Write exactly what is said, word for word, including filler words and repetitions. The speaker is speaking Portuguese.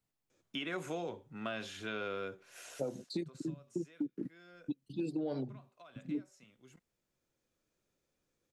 Ir eu vou, mas uh, estou só a dizer que... Preciso de um amigo. Pronto, olha, é assim, os